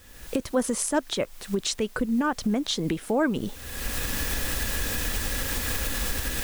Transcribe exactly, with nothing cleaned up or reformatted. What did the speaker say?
It was a subject which they could not mention before me.